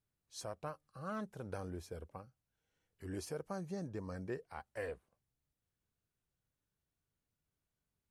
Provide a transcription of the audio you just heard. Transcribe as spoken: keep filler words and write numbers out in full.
Satan entre dans le serpent et le serpent vient demander à Ève